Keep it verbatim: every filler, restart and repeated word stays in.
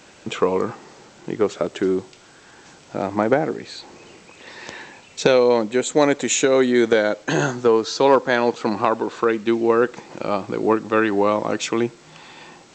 controller. It goes out to uh, my batteries. So just wanted to show you that those solar panels from Harbor Freight do work. Uh, they work very well actually.